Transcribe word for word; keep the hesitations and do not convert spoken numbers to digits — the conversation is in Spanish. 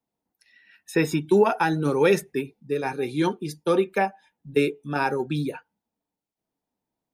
Se sitúa al noroeste de la región histórica de Moravia.